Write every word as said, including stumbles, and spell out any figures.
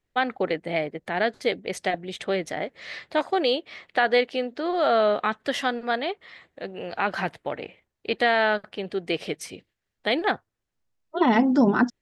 প্রমাণ করে দেয় যে তারা যে এস্টাবলিশড হয়ে যায়, তখনই তাদের কিন্তু আহ, আত্মসম্মানে উম, আঘাত পড়ে। এটা কিন্তু দেখেছি, তাই না? হ্যাঁ, একদম।